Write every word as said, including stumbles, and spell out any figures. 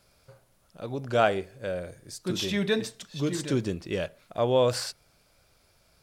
A good guy, uh, student. Good student? Good student, student, yeah. I was